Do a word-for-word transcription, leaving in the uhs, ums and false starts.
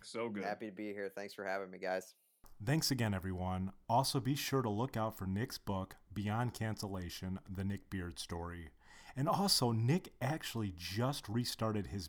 So good. Happy to be here. Thanks for having me, guys. Thanks again, everyone. Also, be sure to look out for Nick's book, Beyond Cancellation, The Nick Beard Story. And also, Nick actually just restarted his